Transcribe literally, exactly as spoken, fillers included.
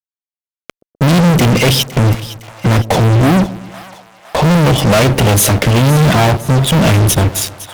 Neben dem Echten Makonggu kommen noch weitere Saccharin-Arten zum Einsatz.